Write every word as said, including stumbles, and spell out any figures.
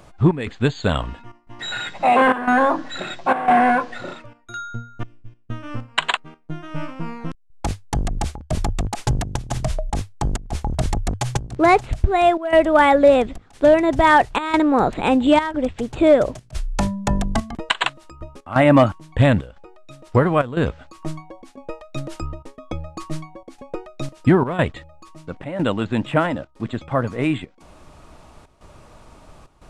Who makes this sound? Let's play Where Do I Live? Learn about animals and geography too. I am a panda. Where do I live? You're right. The panda lives in China, which is part of Asia.